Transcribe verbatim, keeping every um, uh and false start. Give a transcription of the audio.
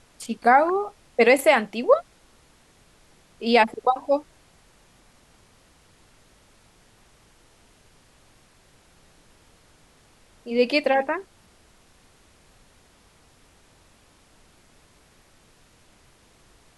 Chicago, pero ese es antiguo. ¿Y hace cuánto? ¿Y de qué trata?